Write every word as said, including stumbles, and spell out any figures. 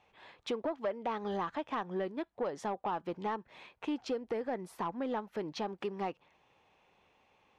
Trung Quốc vẫn đang là khách hàng lớn nhất của rau quả Việt Nam khi chiếm tới gần sáu mươi lăm phần trăm kim ngạch.